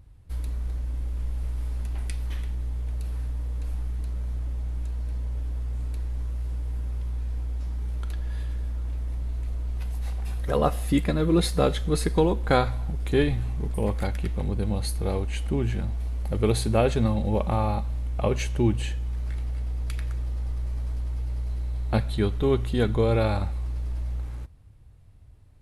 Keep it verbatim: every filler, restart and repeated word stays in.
Ela fica na velocidade que você colocar, ok? Vou colocar aqui para demonstrar a altitude. A velocidade não, a altitude. Aqui eu tô aqui agora